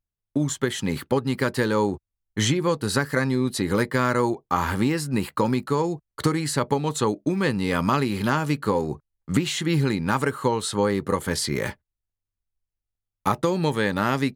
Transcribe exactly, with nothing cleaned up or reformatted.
úspešných podnikateľov, život zachraňujúcich lekárov a hviezdnych komikov, ktorí sa pomocou umenia malých návykov vyšvihli na vrchol svojej profesie. Atómové návyky